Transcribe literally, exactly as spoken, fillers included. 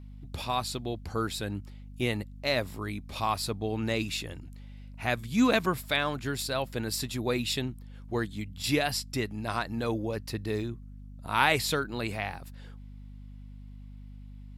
possible person in every possible nation. Have you ever found yourself in a situation where you just did not know what to do? I certainly have.